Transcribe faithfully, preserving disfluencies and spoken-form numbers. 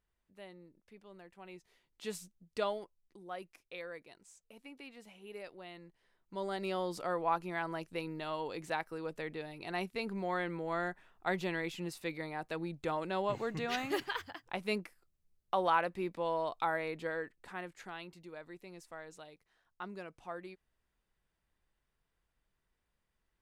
than people in their twenties just don't like arrogance. I think they just hate it when millennials are walking around like they know exactly what they're doing. And I think more and more our generation is figuring out that we don't know what we're doing. I think a lot of people our age are kind of trying to do everything as far as like, I'm going to party.